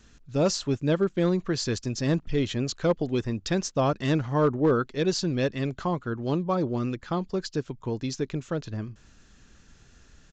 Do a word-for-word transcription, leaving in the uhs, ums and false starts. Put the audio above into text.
Thus, with never failing persistence and patience, coupled with intense thought and hard work, Edison met and conquered one by one the complex difficulties that confronted him.